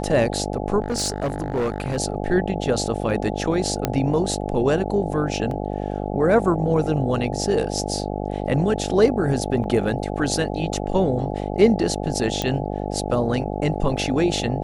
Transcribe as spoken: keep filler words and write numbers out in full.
text, the purpose of the book has appeared to justify the choice of the most poetical version wherever more than one exists, and much labor has been given to present each poem in disposition, spelling, and punctuation